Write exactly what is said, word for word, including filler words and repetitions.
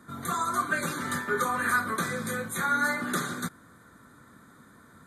Follow me, we're gonna have a real good time.